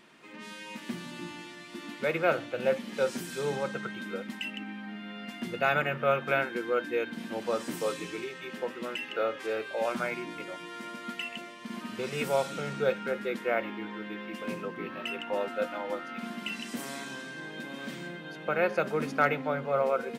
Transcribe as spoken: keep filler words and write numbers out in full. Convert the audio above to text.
Very well, then let us go over the particular. The Diamond and Pearl clan revert their nobles because they believe these Pokemon serve their almighty Sinnoh. They leave often to express their gratitude to these people in location they call the Noble City. So perhaps a good starting point for our